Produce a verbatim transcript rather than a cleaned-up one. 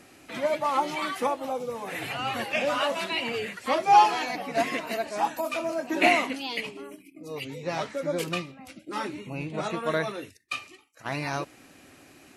ये बाहर छाप लग रहा है सुनो छाप तो रख लो ओ हीरा नहीं नहीं मही बसी पड़े काई आ